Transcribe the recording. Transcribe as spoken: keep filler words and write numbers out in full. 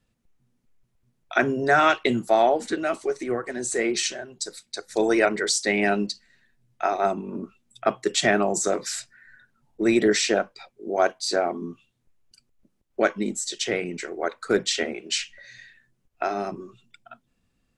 I'm not involved enough with the organization to, to fully understand um, up the channels of leadership, what, um, what needs to change or what could change. Um,